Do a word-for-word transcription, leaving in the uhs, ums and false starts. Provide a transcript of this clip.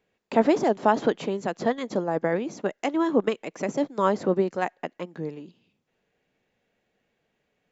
Cafes and fast food chains are turned into libraries where anyone who make excessive noise will be glared at angrily